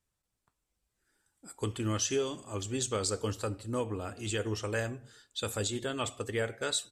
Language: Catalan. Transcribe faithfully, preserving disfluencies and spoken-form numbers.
A continuació, els bisbes de Constantinoble i Jerusalem s'afegiren als patriarques